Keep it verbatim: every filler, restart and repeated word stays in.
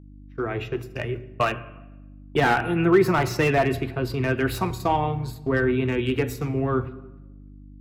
True, I should say. But yeah, and the reason I say that is because, you know, there's some songs where, you know, you get some more